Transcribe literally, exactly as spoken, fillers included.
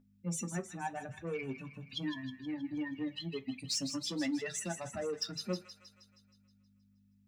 Et c'est vrai que ça, à la fois, on peut bien, bien, bien, bien vivre, et puis que le cinquantième anniversaire ne va pas être fait